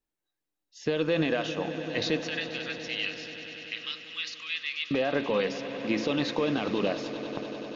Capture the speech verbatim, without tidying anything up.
Zer den eraso, ezetzaren garrantziaz, emakumezkoen egin beharrekoez, gizonezkoen arduraz.